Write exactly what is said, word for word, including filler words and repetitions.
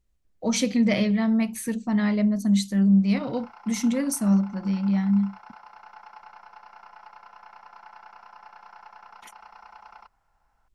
O şekilde evlenmek sırf hani ailemle tanıştırdım diye o düşünce de sağlıklı değil yani.